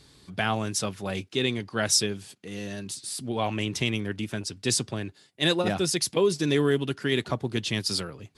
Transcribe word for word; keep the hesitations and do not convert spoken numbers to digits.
balance of like getting aggressive and while maintaining their defensive discipline, and it left yeah. us exposed, and they were able to create a couple good chances early.